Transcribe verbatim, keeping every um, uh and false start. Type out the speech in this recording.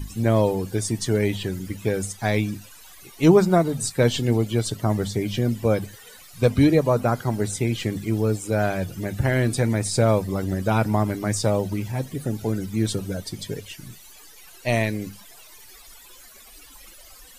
know the situation, because I, it was not a discussion, it was just a conversation, but the beauty about that conversation, it was that my parents and myself, like my dad, mom, and myself, we had different point of views of that situation. And